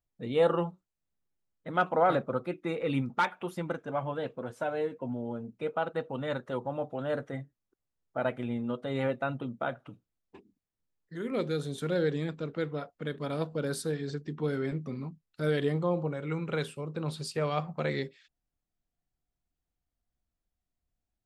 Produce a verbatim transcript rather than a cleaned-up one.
de hierro. Es más probable, pero es que te, el impacto siempre te va a joder, pero es saber como en qué parte ponerte o cómo ponerte para que no te lleve tanto impacto. Yo creo que los defensores deberían estar prepa- preparados para ese, ese tipo de eventos, ¿no? O sea, deberían como ponerle un resorte, no sé si abajo, para que